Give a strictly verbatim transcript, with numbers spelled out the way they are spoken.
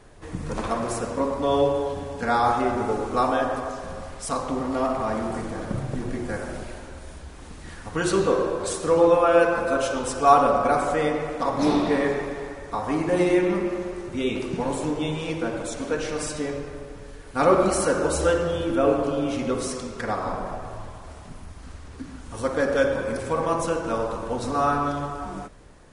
Tedy tam, kde se protnou dráhy dvou planet, Saturna a Jupiter. Jupiter. A protože jsou to astrologové, tak začnou skládat grafy, tabulky a vyjde jim v jejich porozumění této skutečnosti, narodí se poslední velký židovský král. A za této informace, tohoto poznání